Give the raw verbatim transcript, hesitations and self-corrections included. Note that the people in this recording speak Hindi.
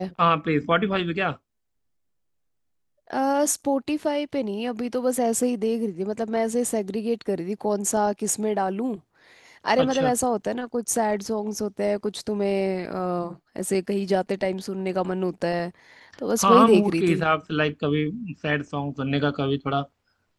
हाँ प्लीज, फोर्टी फाइव है क्या? स्पॉटिफाई पे नहीं, अभी तो बस ऐसे ही देख रही थी, मतलब मैं ऐसे सेग्रीगेट कर रही थी कौन सा किस में डालूं। अरे मतलब अच्छा। ऐसा होता है ना, कुछ सैड सॉन्ग्स होते हैं, कुछ तुम्हें अ, ऐसे कहीं जाते टाइम सुनने का मन होता है, तो बस हाँ वही हाँ, देख मूड रही के थी। हिसाब से, लाइक कभी सैड सॉन्ग सुनने का, कभी थोड़ा